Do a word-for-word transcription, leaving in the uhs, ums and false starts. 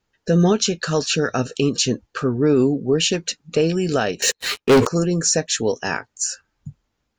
The Moche culture of ancient Peru worshipped daily life, including sexual acts.